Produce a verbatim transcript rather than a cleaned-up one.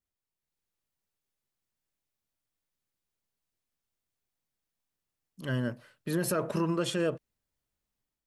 Aynen. Biz mesela kurumda şey